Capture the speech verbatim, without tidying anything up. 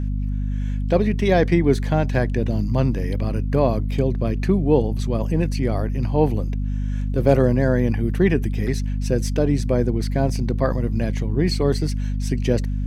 W T I P was contacted on Monday about a dog killed by two wolves while in its yard in Hovland. The veterinarian who treated the case said studies by the Wisconsin Department of Natural Resources suggest